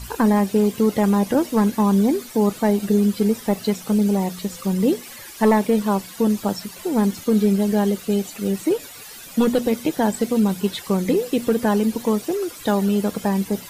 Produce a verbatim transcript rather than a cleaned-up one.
అలాగే two tomatoes, one onion, four five green chillies cut చేసుకొని ఇందులో యాడ్ చేసుకోండి. అలాగే హాఫ్ స్పూన్ పసుపు, one spoon ginger garlic paste వేసి మూత పెట్టి కాసేపు మగ్గించుకోండి. ఇప్పుడు తాలింపు కోసం స్టవ్ మీద ఒక ప్యాన్ పెట్టి